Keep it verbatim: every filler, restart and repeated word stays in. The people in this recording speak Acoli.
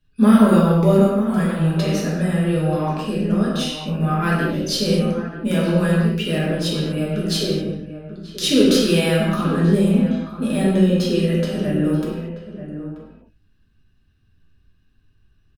Ma oweko bolo ma oonyo mutesa me aryo woko ki i loc i mwaka alip acel mia angwen ki pyera abicel wiye abicel ci otyero ka maleng ni en dong tye latel alupi.